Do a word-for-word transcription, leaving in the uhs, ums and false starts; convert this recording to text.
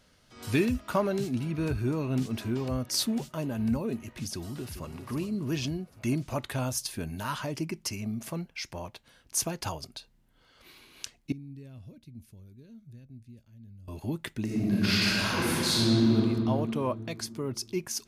Willkommen, liebe Hörerinnen und Hörer, zu einer neuen Episode von Green Vision, dem Podcast für nachhaltige Themen von Sport zweitausend. In der heutigen Folge werden wir einen rückblickenden Schau über die Outdoor Experts X